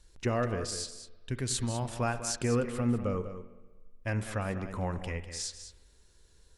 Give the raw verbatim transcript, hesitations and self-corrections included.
Jarvis took a small flat skillet from the boat and fried the corn cakes.